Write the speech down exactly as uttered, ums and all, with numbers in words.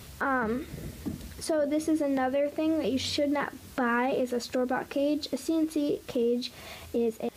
Um, so this is another thing that you should not buy is a store-bought cage. A C N C cage is a